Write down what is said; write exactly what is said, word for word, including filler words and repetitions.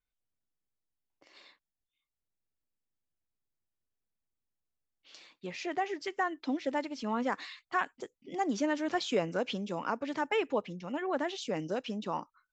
也是，但是这但同时在这个情况下，他这那你现在说他选择贫穷，而不是他被迫贫穷。那如果他是选择贫穷，